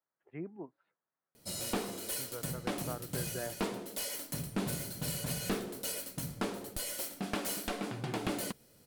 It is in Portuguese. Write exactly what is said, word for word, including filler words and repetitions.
Tribos? Indo atravessar o deserto.